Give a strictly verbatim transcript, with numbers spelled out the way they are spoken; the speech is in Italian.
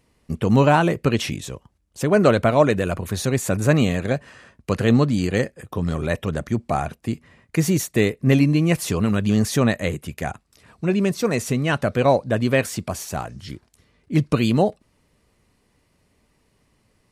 morale preciso. Seguendo le parole della professoressa Zanier, potremmo dire, come ho letto da più parti, che esiste nell'indignazione una dimensione etica, una dimensione segnata però da diversi passaggi. Il primo